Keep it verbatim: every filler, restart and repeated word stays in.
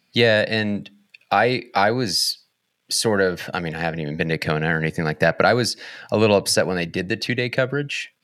Yeah. And I, I was sort of, I mean, I haven't even been to Kona or anything like that, but I was a little upset when they did the two day coverage